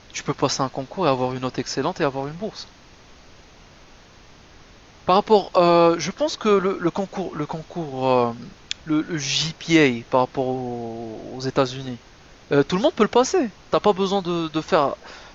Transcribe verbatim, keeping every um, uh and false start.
Tu peux passer un concours et avoir une note excellente et avoir une bourse. Par rapport, euh, je pense que le, le concours, le concours, euh, le, le G P A par rapport aux, aux États-Unis, euh, tout le monde peut le passer. T'as pas besoin de, de faire.